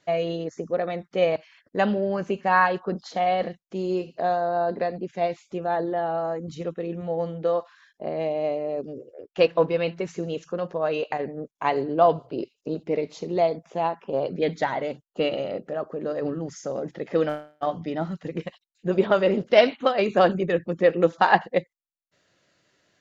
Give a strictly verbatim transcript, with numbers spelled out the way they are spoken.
direi sicuramente la musica, i concerti, eh, grandi festival, eh, in giro per il mondo, ehm, che ovviamente si uniscono poi al, all'hobby per eccellenza che è viaggiare, che però quello è un lusso oltre che un hobby, no? Perché dobbiamo avere il tempo e i soldi per poterlo fare.